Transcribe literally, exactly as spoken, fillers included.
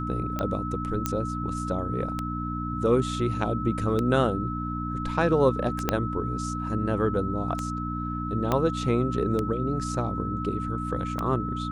thing about the Princess Wistaria. Though she had become a nun, her title of ex-empress had never been lost, and now the change in the reigning sovereign gave her fresh honors.